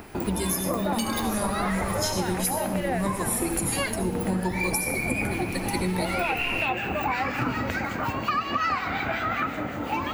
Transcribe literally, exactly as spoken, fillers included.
kugeza ubu turamukira ibisobanuro impamvu Afurika ifite ubukungu bwose ariko bidatera imbere.